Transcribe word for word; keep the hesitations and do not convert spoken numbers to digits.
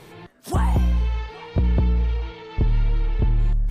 What?